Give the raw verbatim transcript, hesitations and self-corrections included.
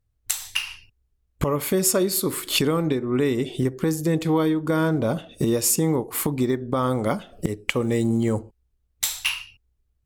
Profesa Yusuf Kironde Lule ye Pulezidenti wa Uganda eyasinga okufugira ebbanga ettono ennyo.